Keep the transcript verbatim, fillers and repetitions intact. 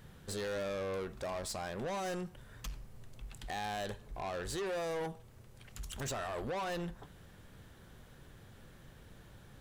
zero dollar sign one, add R zero, or sorry, R one,